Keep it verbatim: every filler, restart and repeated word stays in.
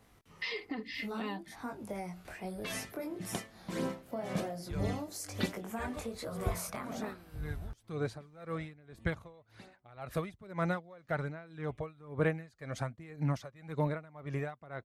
Lions hunt their prey with sprints, whereas wolves take advantage of their stamina. El gusto de saludar hoy en el espejo al arzobispo de Managua, el cardenal Leopoldo Brenes, que nos atiende, nos atiende con gran amabilidad para